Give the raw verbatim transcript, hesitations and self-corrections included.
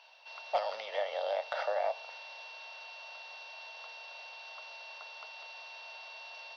I don't need any of that crap.